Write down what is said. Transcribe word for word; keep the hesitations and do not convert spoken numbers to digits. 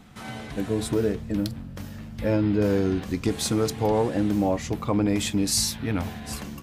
that goes with it, you know. And uh, the Gibson Les Paul and the Marshall combination is, you know, it's